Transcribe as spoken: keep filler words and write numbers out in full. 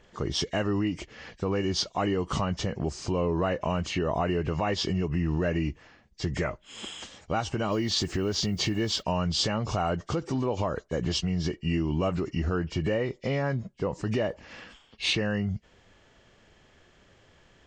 So every week, the latest audio content will flow right onto your audio device and you'll be ready to go. Last but not least, if you're listening to this on SoundCloud, click the little heart. That just means that you loved what you heard today. And don't forget, sharing